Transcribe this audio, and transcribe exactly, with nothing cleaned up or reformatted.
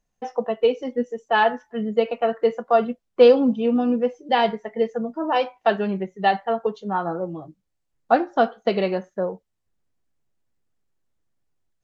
as competências necessárias para dizer que aquela criança pode ter um dia uma universidade. Essa criança nunca vai fazer universidade se ela continuar na Alemanha. Olha só que segregação.